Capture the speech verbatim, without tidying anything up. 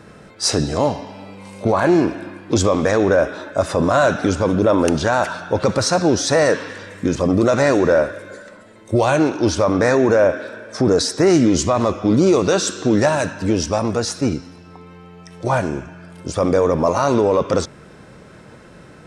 Senyor, quan us vam veure afamat i us vam donar menjar, o que passàveu set i us vam donar a beure? Quan us vam veure foraster i us vam acollir, o despullat i us vam vestir? Quan us vam veure malalt o a la presó?